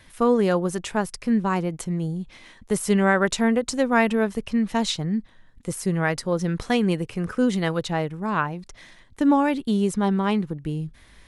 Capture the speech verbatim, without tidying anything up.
Folio was a trust confided to me. The sooner I returned it to the writer of the confession, the sooner I told him plainly the conclusion at which I had arrived, the more at ease my mind would be.